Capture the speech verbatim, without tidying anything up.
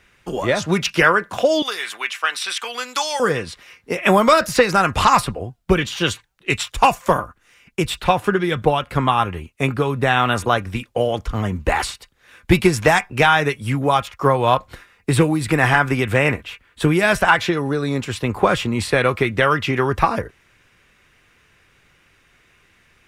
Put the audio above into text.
was, yeah. which Garrett Cole is, which Francisco Lindor is. And what I'm about to say is not impossible, but it's just, it's tougher. It's tougher to be a bought commodity and go down as like the all-time best because that guy that you watched grow up is always going to have the advantage. So he asked actually a really interesting question. He said, okay, Derek Jeter retired.